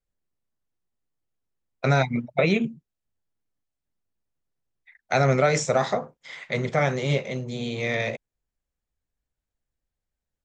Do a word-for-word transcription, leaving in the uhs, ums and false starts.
انا من رايي انا من رايي الصراحه ان بتاع ان ايه ان